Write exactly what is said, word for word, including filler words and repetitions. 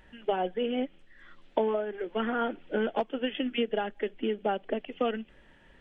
वाज़ेह है और वहाँ ऑपोजिशन भी इदराक करती है इस बात का कि फौरन